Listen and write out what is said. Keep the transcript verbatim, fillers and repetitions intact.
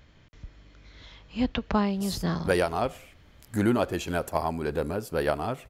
Я тупая, не знала. Ve yanar, gülün ateşine tahammül edemez ve yanar.